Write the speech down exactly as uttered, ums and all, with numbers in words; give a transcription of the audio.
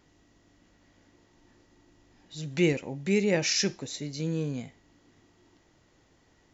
сбер убери ошибку соединения